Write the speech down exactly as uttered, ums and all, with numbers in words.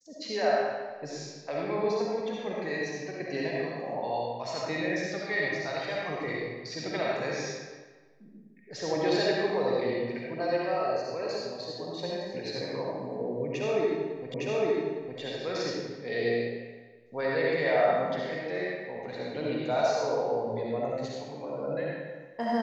Está chida. Es a mí me gusta mucho porque siento que tiene como, o sea, tiene ese toque de nostalgia porque siento que la tres, según yo, salió como de que creo que una década después, no sé cuántos años, pero salió como, como mucho y mucho y mucho después. Y, eh, puede que a mucha gente, como por ejemplo en mi caso, o mi hermano que es un poco más grande,